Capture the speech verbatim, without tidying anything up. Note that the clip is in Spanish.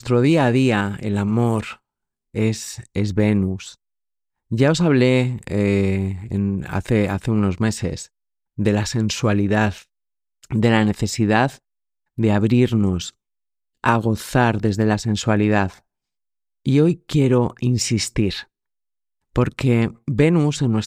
Nuestro día a día, el amor, es, es Venus. Ya os hablé eh, en, hace, hace unos meses de la sensualidad, de la necesidad de abrirnos a gozar desde la sensualidad. Y hoy quiero insistir, porque Venus en,